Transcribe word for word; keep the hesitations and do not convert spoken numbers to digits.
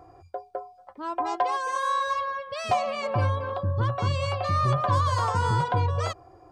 हम जानते हैं तुम हमें